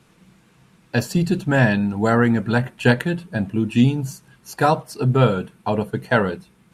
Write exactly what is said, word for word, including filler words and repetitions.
A seated man wearing a black jacket and blue jeans sculpts a bird out of a carrot.